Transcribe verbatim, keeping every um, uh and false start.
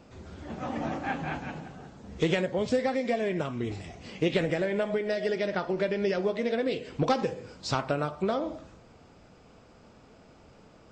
ඒ කියන්නේ පොන්සේකාගෙන් ගැලවෙන්න හම්බෙන්නේ නැහැ. ඒ කියන්නේ ගැලවෙන්න හම්බෙන්නේ නැහැ කියලා කියන්නේ කකුල් කැඩෙන්න යවුවා කියන එක නෙමෙයි. මොකද්ද? සටනක් නම්